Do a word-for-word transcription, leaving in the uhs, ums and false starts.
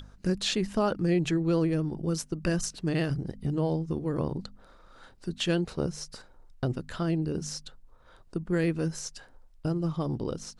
that she thought Major William was the best man in all the world, the gentlest and the kindest, the bravest and the humblest.